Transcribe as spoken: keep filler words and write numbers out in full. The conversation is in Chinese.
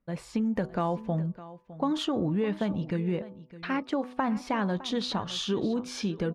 了新的高峰。光是五月份一个月，它就犯下了至少十五起的